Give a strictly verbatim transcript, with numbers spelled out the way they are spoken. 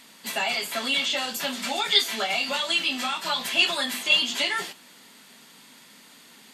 As Selena showed some gorgeous leg while leaving Rockwell table and stage dinner.